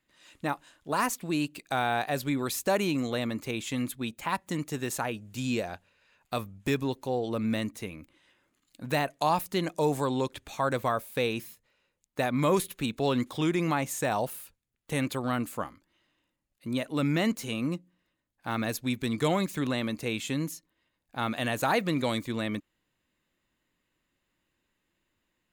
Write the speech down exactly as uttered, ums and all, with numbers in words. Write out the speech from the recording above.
Now, last week, uh, as we were studying Lamentations, we tapped into this idea of biblical lamenting, that often overlooked part of our faith that most people, including myself, tend to run from. And yet lamenting, um, as we've been going through Lamentations, um, and as I've been going through Lamentations,